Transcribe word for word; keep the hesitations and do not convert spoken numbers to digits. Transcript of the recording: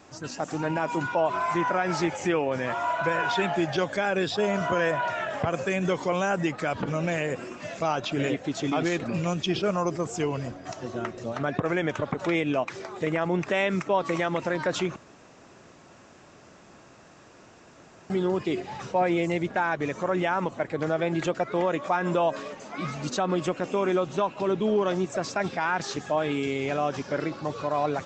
È stato un annato un po' di transizione. Beh, senti, giocare sempre partendo con l'handicap non è facile, Ave- non ci sono rotazioni. Esatto, ma il problema è proprio quello. Teniamo un tempo, teniamo trentacinque minuti, poi è inevitabile, crolliamo perché non avendo i giocatori, quando diciamo i giocatori lo zoccolo duro inizia a stancarsi, poi è logico, il ritmo crolla.